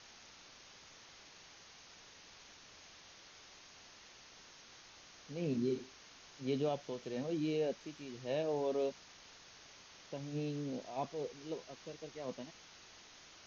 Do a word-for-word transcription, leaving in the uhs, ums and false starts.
नहीं, ये ये जो आप सोच रहे हो ये अच्छी चीज है। और कहीं आप मतलब अक्सर कर क्या होता है ना